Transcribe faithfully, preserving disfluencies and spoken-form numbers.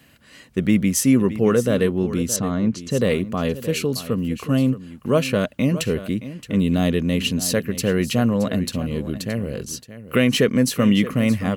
The B B C reported that it will be signed today by officials from Ukraine, Russia, and Turkey, and United Nations Secretary-General Antonio Guterres. Grain shipments from Ukraine have